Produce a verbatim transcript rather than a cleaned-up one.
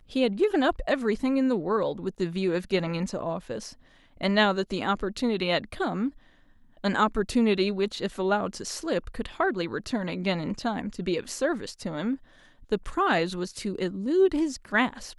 He had given up everything in the world with the view of getting into office, and now that the opportunity had come, an opportunity which, if allowed to slip, could hardly return again in time to be of service to him, the prize was to elude his grasp